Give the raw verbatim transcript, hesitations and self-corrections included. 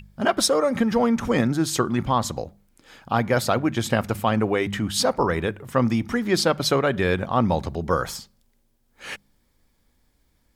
An episode on conjoined twins is certainly possible. I guess I would just have to find a way to separate it from the previous episode I did on multiple births.